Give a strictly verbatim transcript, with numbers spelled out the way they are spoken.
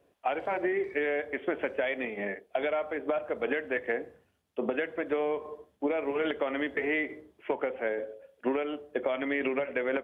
आरिफा जी, इसमें सच्चाई नहीं है। अगर आप इस बार का बजट देखें तो बजट पे जो पूरा रूरल इकोनॉमी पे ही फोकस है, रूरल इकोनॉमी, रूरल डेवलपमेंट